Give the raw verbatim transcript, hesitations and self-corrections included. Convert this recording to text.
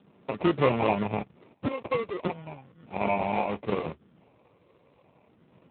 ชื่อเพลงอะไรนะฮะชื่อคือ The Unknown อ๋อโอเค